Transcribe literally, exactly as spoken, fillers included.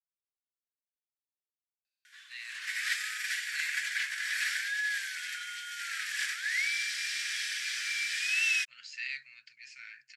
No sé, como tú empiezas a echar